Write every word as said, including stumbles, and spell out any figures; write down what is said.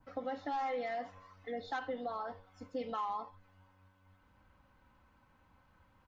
commercial areas and a shopping mall, City Mall.